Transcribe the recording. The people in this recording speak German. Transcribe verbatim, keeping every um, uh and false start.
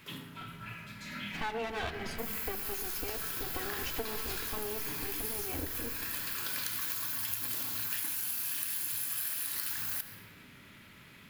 Fabian hat eine Software präsentiert, mit der man Stimmen von Promis synchronisieren kann.